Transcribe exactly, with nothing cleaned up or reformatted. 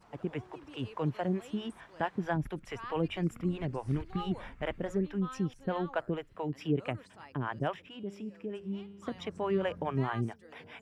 ať biskupských konferencí, tak zástupci společenství nebo hnutí reprezentujících celou katolickou církev. A další desítky lidí se připojili online.